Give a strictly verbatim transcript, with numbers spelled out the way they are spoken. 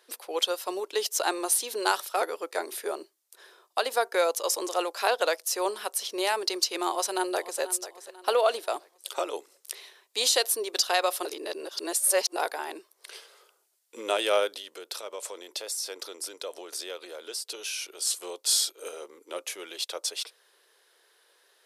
Quote vermutlich zu einem massiven Nachfragerückgang führen. Oliver Görz aus unserer Lokalredaktion hat sich näher mit dem Thema auseinandergesetzt. Hallo Oliver. Hallo. Wie schätzen die Betreiber von den Testzentren ein? Naja, die Betreiber von den Testzentren sind da wohl sehr realistisch. Es wird ähm, natürlich tatsächlich